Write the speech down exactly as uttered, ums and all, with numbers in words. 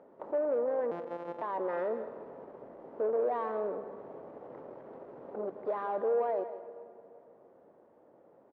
พรุ่งนี้วันการนะรู้หรือยังหยุดยาวด้วย